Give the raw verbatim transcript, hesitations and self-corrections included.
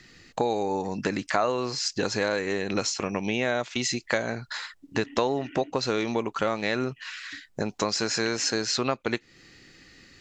poco delicados, ya sea de la astronomía, física, de todo un poco se ve involucrado en él. Entonces es, es una película